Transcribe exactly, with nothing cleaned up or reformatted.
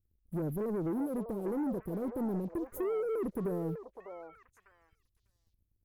எவ்வளவு வெயில் எடுத்தாலும் இந்த கடல் தண்ணி மட்டும் சில்லுன்னு இருக்குது.